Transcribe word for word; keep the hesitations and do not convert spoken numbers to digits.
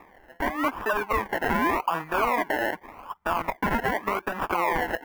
then the flavors that are, are available, um, I don't make them so